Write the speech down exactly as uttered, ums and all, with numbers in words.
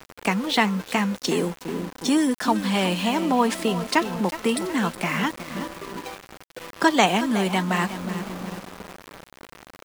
cắn răng cam chịu, chứ không hề hé môi phiền trách một tiếng nào cả. Có lẽ người đàn bà